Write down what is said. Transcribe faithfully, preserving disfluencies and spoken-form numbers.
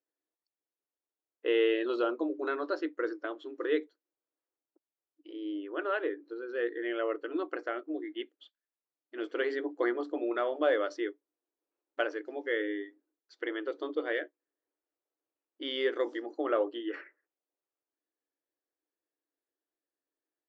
eh, nos daban como una nota si presentábamos un proyecto. Y bueno, dale, entonces eh, en el laboratorio nos prestaban como que equipos. Y nosotros hicimos, cogimos como una bomba de vacío para hacer como que experimentos tontos allá. Y rompimos como la boquilla.